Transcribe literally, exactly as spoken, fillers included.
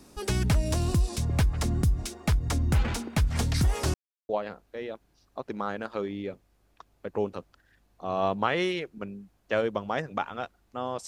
Qua nha, cái Optimize nó hơi phải troll thật. Uh, máy mình chơi bằng máy thằng bạn á, nó